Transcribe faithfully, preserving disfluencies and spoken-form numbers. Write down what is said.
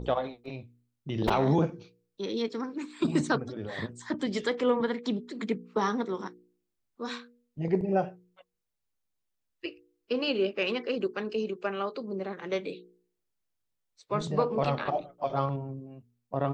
coy di ya, laut. Iya iya cuman satu satu juta kilometer kubik itu gede banget loh Kak. Wah. Ya gede lah. Ini deh kayaknya kehidupan kehidupan laut tuh beneran ada deh. SpongeBob mungkin orang, ada. Orang orang